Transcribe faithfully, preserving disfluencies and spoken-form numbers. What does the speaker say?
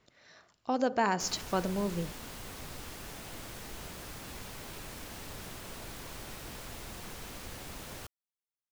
All the best for the movie.